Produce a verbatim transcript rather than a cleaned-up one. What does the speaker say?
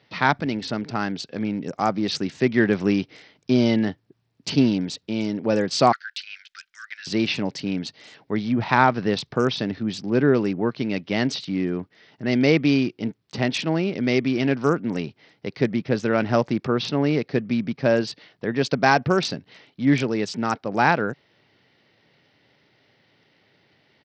happening sometimes, I mean, obviously, figuratively, in teams, in whether it's soccer teams, but organizational teams, where you have this person who's literally working against you, and they may be intentionally, it may be inadvertently. It could be because they're unhealthy personally. It could be because they're just a bad person. Usually it's not the latter.